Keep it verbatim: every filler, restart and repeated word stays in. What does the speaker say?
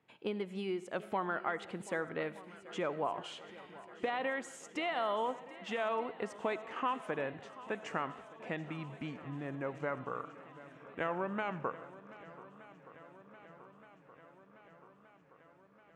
in the views of former arch-conservative Joe Walsh. Better still, Joe is quite confident that Trump can be beaten in November. Now remember,